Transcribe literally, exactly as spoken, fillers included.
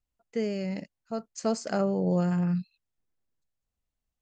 هوت صوص او